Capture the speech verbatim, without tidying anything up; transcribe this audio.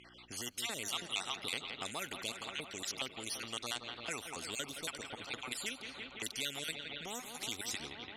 যেতিয়া এজন গ্ৰাহকে আমাৰ দোকানখনৰ পৰিষ্কাৰ পৰিচ্ছন্নতা আৰু সজোৱাৰ বিষয়ে প্ৰশংসা কৰিছিল তেতিয়া মই বৰ সুখী হৈছিলোঁ।